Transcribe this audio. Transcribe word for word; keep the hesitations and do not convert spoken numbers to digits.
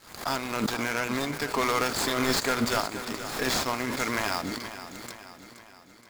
Hanno generalmente colorazioni sgargianti e sono impermeabili.